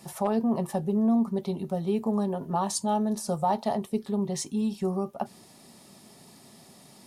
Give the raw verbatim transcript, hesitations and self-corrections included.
erfolgen in Verbindung mit den Überlegungen und Maßnahmen zur Weiterentwicklung des E-Europe.